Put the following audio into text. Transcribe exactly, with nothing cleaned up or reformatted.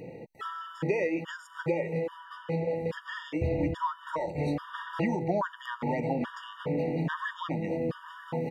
Today, today, we talk. You were born to be on the red home. Every one of you.